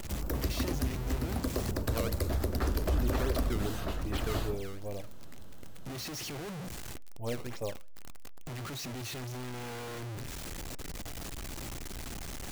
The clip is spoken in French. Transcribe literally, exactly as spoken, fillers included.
Des chaises. Ah ouais. Des chaises, euh, voilà. Des chaises qui roulent? Ouais, c'est ça. Du coup, c'est des chaises... Euh...